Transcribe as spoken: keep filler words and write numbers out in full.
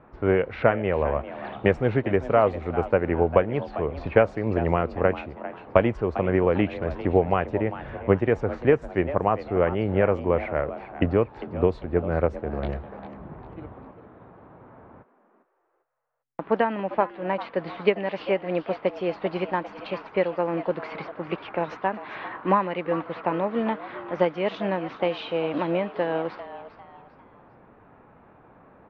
Шамелова. Местные жители сразу же доставили его в больницу, сейчас им занимаются врачи. Полиция установила личность его матери. В интересах следствия информацию о ней не разглашают. Идет досудебное расследование. По данному факту начато досудебное расследование по статье сто девятнадцать, часть первая Уголовного кодекса Республики Казахстан. Мама ребенка установлена, задержана в настоящий момент.